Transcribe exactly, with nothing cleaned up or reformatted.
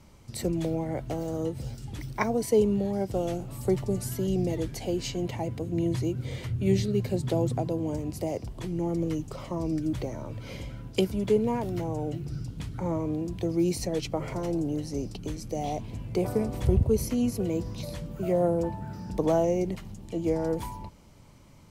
to more of, I would say more of a frequency meditation type of music, usually because those are the ones that normally calm you down. If you did not know, um, the research behind music is that different frequencies make your blood, your